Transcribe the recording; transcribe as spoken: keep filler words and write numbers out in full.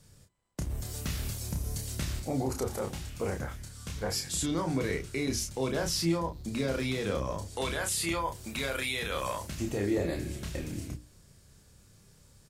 Un gusto estar por acá. Gracias. Su nombre es Horacio Guerriero. Horacio Guerriero. Si te vienen en